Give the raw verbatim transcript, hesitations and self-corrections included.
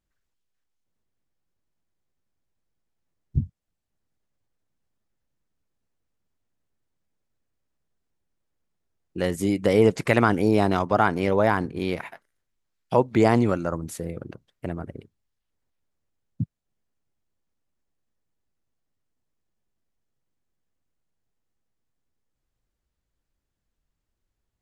لذيذ ده. ايه ده؟ بتتكلم عن ايه يعني؟ عبارة عن ايه؟ رواية عن ايه؟ حب يعني ولا رومانسية ولا بتتكلم عن ايه؟